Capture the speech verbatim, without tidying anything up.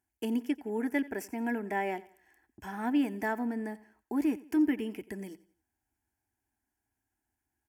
എനിക്ക് കൂടുതൽ പ്രശ്നങ്ങളുണ്ടായാൽ ഭാവി എന്താവുമെന്ന് ഒരെത്തും പിടിയും കിട്ടുന്നില്ല.